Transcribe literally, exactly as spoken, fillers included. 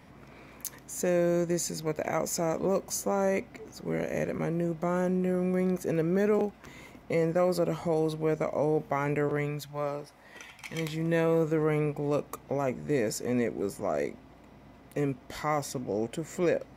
So this is what the outside looks like. It's where I added my new binder rings in the middle, and those are the holes where the old binder rings was. And as you know, the ring looked like this, and it was like impossible to flip.